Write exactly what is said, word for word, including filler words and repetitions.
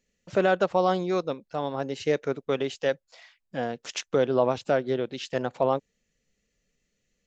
kafelerde falan yiyordum. Tamam, hani şey yapıyorduk böyle işte, e, küçük böyle lavaşlar geliyordu, içlerine falan